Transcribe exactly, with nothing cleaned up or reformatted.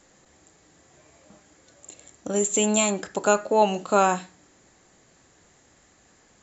лысый нянька по какому ка